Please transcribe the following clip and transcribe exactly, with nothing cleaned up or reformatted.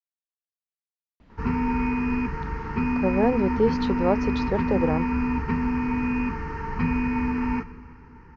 квн две тысячи двадцать четвертая игра